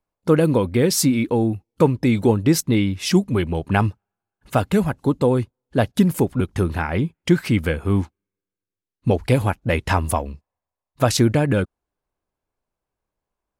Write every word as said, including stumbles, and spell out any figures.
Tôi đã ngồi ghế xê e ô công ty Walt Disney suốt mười một năm, và kế hoạch của tôi là chinh phục được Thượng Hải trước khi về hưu. Một kế hoạch đầy tham vọng, và sự ra đời